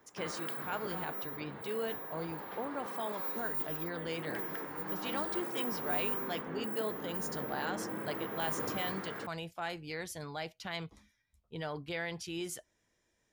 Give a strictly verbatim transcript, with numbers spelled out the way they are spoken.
because you probably have to redo it, or you or it'll fall apart a year later. If you don't do things right, like we build things to last, like it lasts ten to twenty-five years and lifetime, you know, guarantees.